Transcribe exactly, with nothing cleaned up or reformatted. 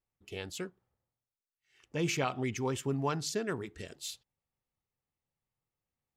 cancer. They shout and rejoice when one sinner repents.